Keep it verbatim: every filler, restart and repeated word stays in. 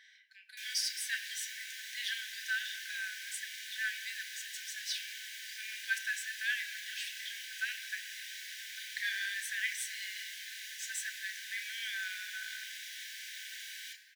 Quand on commence son service en étant déjà en retard, euh, ça m'est déjà arrivé d'avoir cette sensation. On me donne mon poste à sept heures et moi je suis déjà en retard en fait. Donc euh, c'est vrai que ça, ça peut être vraiment... Euh,